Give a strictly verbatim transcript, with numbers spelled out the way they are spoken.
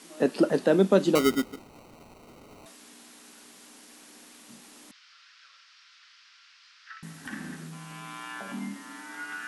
Elle elle t'a même pas dit la vérité.